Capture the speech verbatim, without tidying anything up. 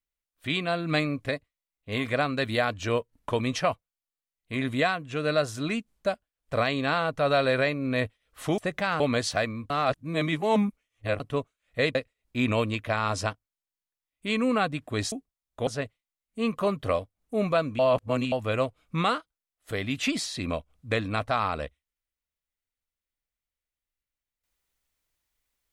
Finalmente il grande viaggio cominciò. Il viaggio della slitta, trainata dalle renne, fu come sempre mi vom erato e in ogni casa. In una di queste cose incontrò un bambino povero, ma felicissimo del Natale.